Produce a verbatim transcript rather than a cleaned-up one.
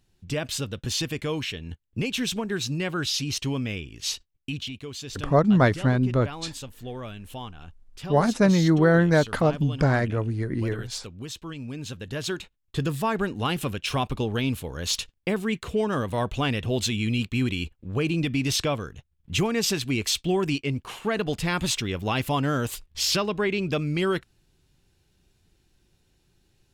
Depths of the Pacific Ocean, nature's wonders never cease to amaze. Each ecosystem, Pardon, my friend, but balance of flora and fauna, why then are you wearing that cotton bag over your ears? Whether it's the whispering winds of the desert to the vibrant life of a tropical rainforest, every corner of our planet holds a unique beauty waiting to be discovered. Join us as we explore the incredible tapestry of life on Earth, celebrating the miracle.